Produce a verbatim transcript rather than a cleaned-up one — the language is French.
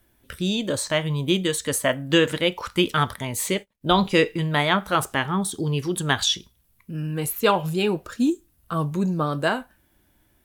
prix, de se faire une idée de ce que ça devrait coûter en principe. Donc, une meilleure transparence au niveau du marché. Mais si on revient au prix, en bout de mandat,